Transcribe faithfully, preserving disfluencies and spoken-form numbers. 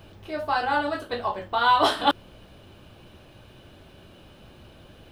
เคียวฟาร่าแล้วมันจะเป็นออกเป็นป้าป่ะ